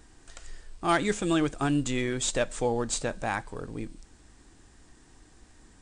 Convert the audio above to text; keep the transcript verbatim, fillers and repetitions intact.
All right, you're familiar with undo, step forward, step backward. We